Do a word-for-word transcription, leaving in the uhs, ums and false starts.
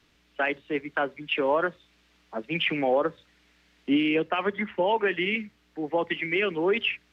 saí do serviço às vinte horas, às vinte e uma horas, e eu tava de folga ali por volta de meia-noite,